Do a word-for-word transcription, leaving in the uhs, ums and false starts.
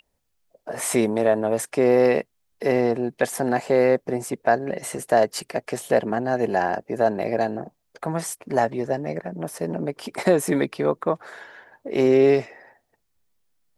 Sí, mira, ¿no ves que el personaje principal es esta chica que es la hermana de la viuda negra, ¿no? ¿Cómo es la viuda negra? No sé, no me equi- si me equivoco. Eh,